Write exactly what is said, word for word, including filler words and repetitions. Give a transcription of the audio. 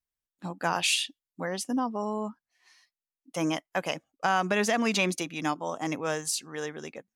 oh gosh, where's the novel? Dang it. Okay. Um, but it was Emily James' debut novel, and it was really, really good.